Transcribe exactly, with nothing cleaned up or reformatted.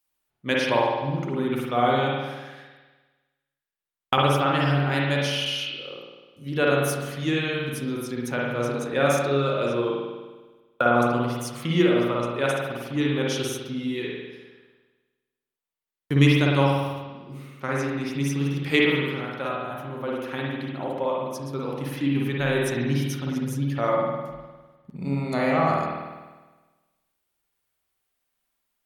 Match war auch gut, ohne jede Frage. Aber das war mir halt ein Match äh, wieder dann zu viel, beziehungsweise zu dem Zeitpunkt war es ja das erste, also da war es noch nicht zu viel, aber es war das erste von vielen Matches, die für mich dann doch, weiß ich nicht, nicht so richtig Pay-Per-View-Charakter hatten, einfach nur weil die keinen wirklichen Aufbau hatten, beziehungsweise auch die vier Gewinner jetzt ja nichts von diesem Sieg haben. Naja,